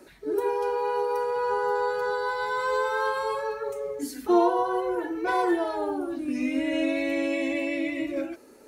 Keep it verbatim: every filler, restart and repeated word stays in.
Love is for a melody.